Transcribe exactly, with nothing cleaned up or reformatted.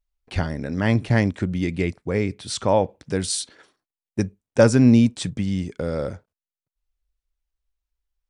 and Mankind could be a gateway to Sculpt. There's, it doesn't need to be uh,